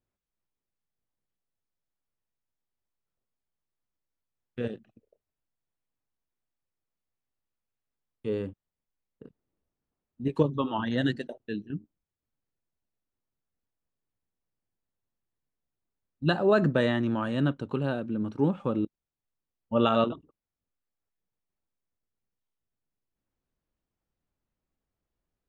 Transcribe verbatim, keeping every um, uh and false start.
اوكي. اوكي. ليك وجبة معينة كده في الجيم؟ لا، وجبة يعني معينة بتاكلها قبل ما تروح، ولا ولا على الله؟